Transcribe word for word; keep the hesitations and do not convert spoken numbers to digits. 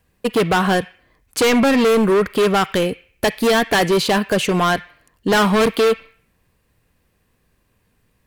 کے باہر چیمبر لین روڈ کے واقع تکیہ تاج شاہ کا شمار لاہور کے